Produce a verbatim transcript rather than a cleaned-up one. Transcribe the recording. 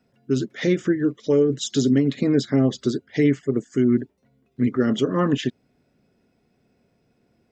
Does it pay for your clothes? Does it maintain this house? Does it pay for the food? And he grabs her arm and she